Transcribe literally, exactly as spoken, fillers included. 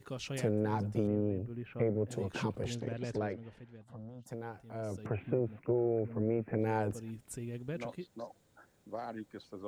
a saját to not be able to accomplish things, like for me to not uh, pursue school, for me to not. No, no. Várjuk ezt az